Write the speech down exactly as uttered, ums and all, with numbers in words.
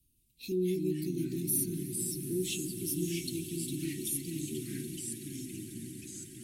However, Kaladasa's version is not taken to be the standard.